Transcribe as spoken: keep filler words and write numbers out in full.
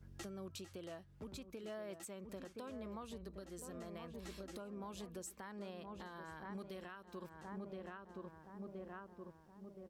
на учителя. Учителя е центъра. Той не може да бъде заменен. Той може да стане а, модератор. Модератор. Модератор.